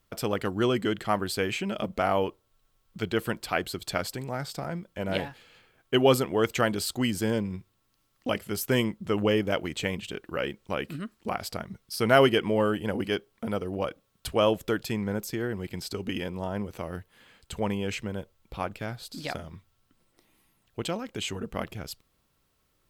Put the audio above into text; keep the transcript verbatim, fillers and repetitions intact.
to like a really good conversation about the different types of testing last time. And yeah. I, it wasn't worth trying to squeeze in like this thing, the way that we changed it, right? Like mm-hmm. last time. So now we get more, you know, we get another, what, twelve, thirteen minutes here, and we can still be in line with our twenty-ish minute podcast. Yep. So, which I like the shorter podcast.